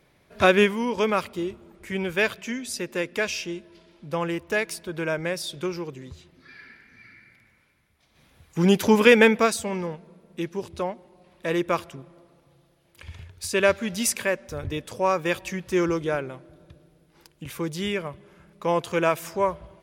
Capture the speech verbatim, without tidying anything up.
Avez-vous remarqué qu'une vertu s'était cachée dans les textes de la messe d'aujourd'hui? Vous n'y trouverez même pas son nom, et pourtant, elle est partout. C'est la plus discrète des trois vertus théologales. Il faut dire qu'entre la foi